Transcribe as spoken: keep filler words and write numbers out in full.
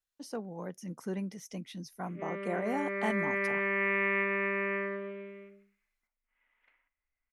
Numerous awards including distinctions from Bulgaria and Malta.